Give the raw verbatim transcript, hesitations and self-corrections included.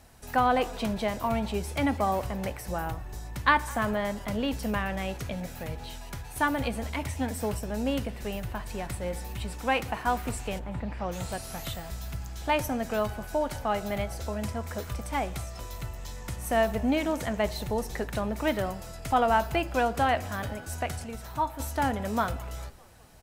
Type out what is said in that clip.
Garlic, ginger and orange juice in a bowl and mix well. Add salmon and leave to marinate in the fridge. Salmon is an excellent source of omega three and fatty acids, which is great for healthy skin and controlling blood pressure. Place on the grill for four to five minutes or until cooked to taste. Serve with noodles and vegetables cooked on the griddle. Follow our Big Grill diet plan and expect to lose half a stone in a month.